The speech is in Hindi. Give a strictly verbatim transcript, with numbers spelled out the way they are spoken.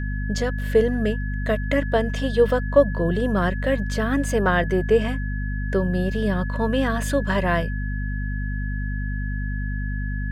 जब फिल्म में कट्टरपंथी युवक को गोली मारकर जान से मार देते हैं तो मेरी आँखों में आँसू भर आए।